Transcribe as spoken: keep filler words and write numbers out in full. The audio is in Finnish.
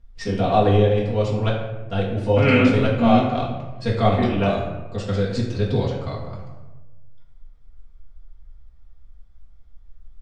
Siltä alieni tuo sulle, tai U F O tuo mm. sulle kaakaa. Se kannattaa, koska se, sitten se tuo se kaakaa.